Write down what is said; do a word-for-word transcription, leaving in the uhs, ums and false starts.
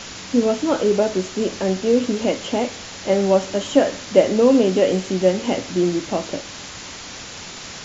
He was not able to sleep until he had checked and was assured that no major incident had been reported.